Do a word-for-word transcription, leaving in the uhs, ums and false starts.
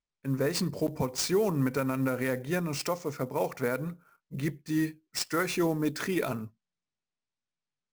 in welchen Proportionen miteinander reagierende Stoffe verbraucht werden, gibt die Stöchiometrie an.